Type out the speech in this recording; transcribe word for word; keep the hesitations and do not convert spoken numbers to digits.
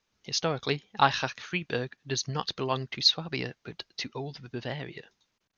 Historically, Aichach-Friedberg does not belong to Swabia but to Old Bavaria.